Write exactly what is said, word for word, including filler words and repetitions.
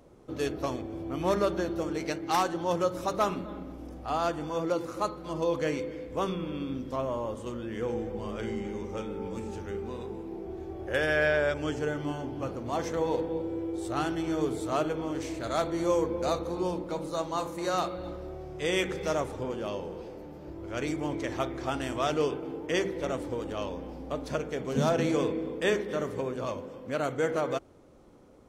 देता हूँ, मैं मोहलत देता हूँ, लेकिन आज मोहलत खत्म, आज मोहलत खत्म हो गई। वम्ताज़ुल यौम अय्युहल मुजरिमून, ए मुजरिमों, बदमाशो, सानियो, जालिमो, शराबियो, डाकुओ, कब्जा माफिया, एक तरफ हो जाओ। गरीबों के हक खाने वालों, एक तरफ हो जाओ। पत्थर के पुजारियों, एक तरफ हो जाओ। मेरा बेटा